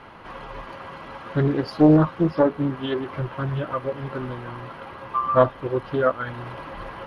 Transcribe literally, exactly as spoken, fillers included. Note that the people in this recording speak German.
Wenn wir es so machen, sollten wir die Kampagne aber umbenennen, warf Dorothea ein.